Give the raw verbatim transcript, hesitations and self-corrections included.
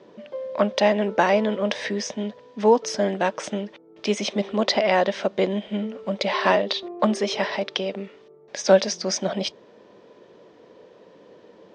und deinen Beinen und Füßen Wurzeln wachsen, die sich mit Mutter Erde verbinden und dir Halt und Sicherheit geben. Solltest du es noch nicht